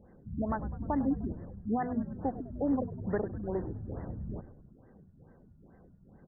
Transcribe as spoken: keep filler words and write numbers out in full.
memastikan diri dengan umur bermulut.